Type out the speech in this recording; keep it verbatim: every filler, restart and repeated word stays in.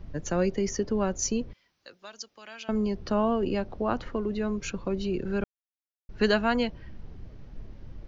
całej tej sytuacji, bardzo poraża mnie to, jak łatwo ludziom przychodzi wydawanie